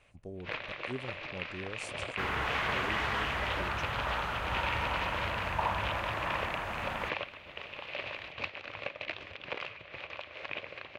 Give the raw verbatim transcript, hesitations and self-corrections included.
board the ever my dearest for